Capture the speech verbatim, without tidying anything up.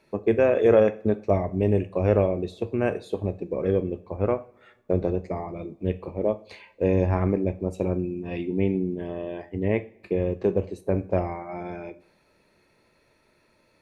فكده إيه رأيك نطلع من القاهرة للسخنة، السخنة بتبقى قريبة من القاهرة، لو أنت هتطلع على ال من القاهرة، آآ هاعمل لك مثلًا يومين هناك تقدر تستمتع